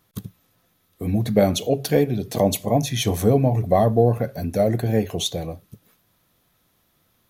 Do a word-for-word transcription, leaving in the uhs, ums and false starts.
We moeten bij ons optreden de transparantie zoveel mogelijk waarborgen en duidelijke regels stellen.